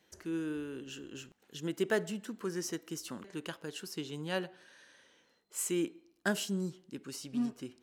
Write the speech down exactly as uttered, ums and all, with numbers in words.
Que je, je, je m'étais pas du tout posé cette question. Le carpaccio, c'est génial. C'est infini, les possibilités.